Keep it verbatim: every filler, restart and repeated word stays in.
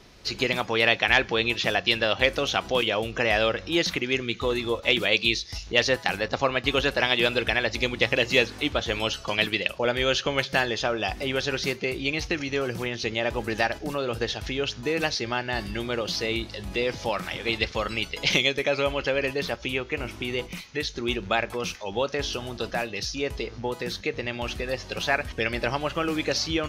Si quieren apoyar al canal pueden irse a la tienda de objetos, apoya a un creador y escribir mi código EIVAX y aceptar. De esta forma, chicos, estarán ayudando al canal, así que muchas gracias y pasemos con el video. Hola amigos, ¿cómo están? Les habla Eiva cero siete y en este video les voy a enseñar a completar uno de los desafíos de la semana número seis de Fortnite, ok, de Fortnite. En este caso vamos a ver el desafío que nos pide destruir barcos o botes. Son un total de siete botes que tenemos que destrozar, pero mientras vamos con la ubicación